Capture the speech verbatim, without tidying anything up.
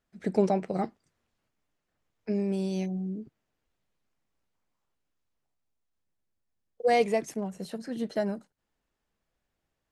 plus contemporain. Mais euh, ouais, exactement, c'est surtout du piano.